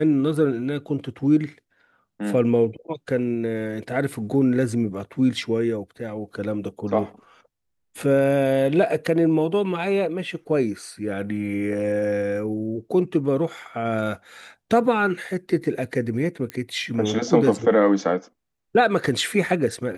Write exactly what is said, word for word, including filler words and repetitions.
ان نظرا ان انا كنت طويل، امم. فالموضوع كان آه، انت عارف الجون لازم يبقى طويل شوية وبتاع والكلام ده كله. صح. فلا كان الموضوع معايا ماشي كويس يعني. آه، وكنت بروح آه، طبعا حتة الأكاديميات ما كانتش ما كانش لسه موجودة زي. متوفرة أوي ساعتها. لا، ما كانش في حاجة اسمها